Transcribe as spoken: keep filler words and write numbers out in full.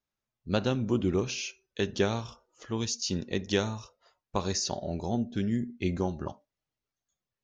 Madame Beaudeloche, Edgard, Florestine Edgard, paraissant en grande tenue et gants blancs.